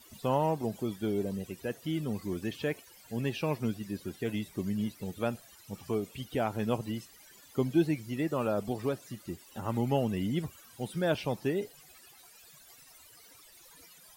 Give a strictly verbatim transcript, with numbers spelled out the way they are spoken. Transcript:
ensemble, on cause de l'Amérique latine, on joue aux échecs, on échange nos idées socialistes, communistes, on se vanne entre picards et nordistes, comme deux exilés dans la bourgeoise cité. À un moment, on est ivre, on se met à chanter,